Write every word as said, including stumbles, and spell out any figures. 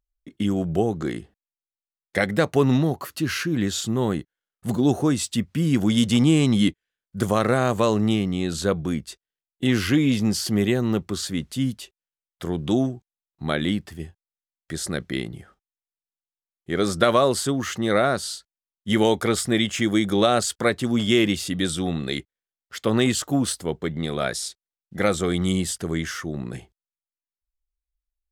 и убогой. Когда б он мог в тиши лесной, в глухой степи, в уединенье двора волнение забыть и жизнь смиренно посвятить труду, молитве, песнопению. И раздавался уж не раз его красноречивый глаз противу ереси безумной, что на искусство поднялась грозой неистовой и шумной.